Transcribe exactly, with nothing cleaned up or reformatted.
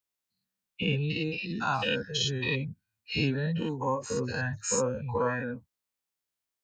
Immediately after the shooting, he went to Vauxhall Bank for inquiry.